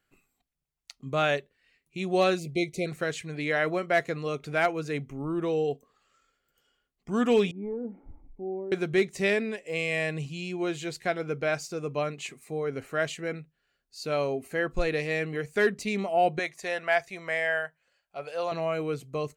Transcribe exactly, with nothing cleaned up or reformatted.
But he was Big Ten Freshman of the Year. I went back and looked. That was a brutal, brutal year for the Big Ten, and he was just kind of the best of the bunch for the freshmen. So fair play to him. Your third team All Big Ten, Matthew Mayer of Illinois, was both